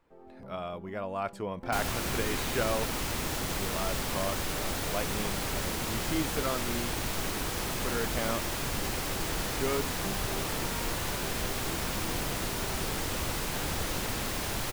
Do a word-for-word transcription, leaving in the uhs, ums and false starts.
Uh, we got a lot to unpack for today's show. We a lot to talk. Lightning. We teased it on the Twitter account. Good.